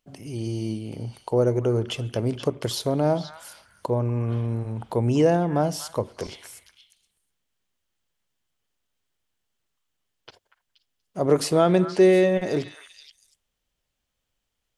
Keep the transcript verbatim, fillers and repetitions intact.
y cobra creo que ochenta mil por persona con comida más cóctel. Aproximadamente el